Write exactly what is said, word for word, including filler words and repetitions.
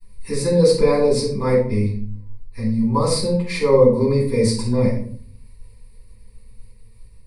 isn't as bad as it might be, and you mustn't show a gloomy face tonight.